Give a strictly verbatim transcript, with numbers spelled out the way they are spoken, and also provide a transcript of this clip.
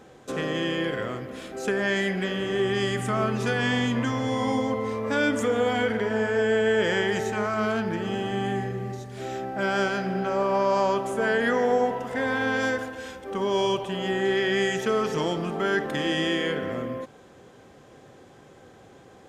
Heeren, zijn leven, zijn doel, hem verrezen is. En dat wij oprecht tot Jezus ons bekeren.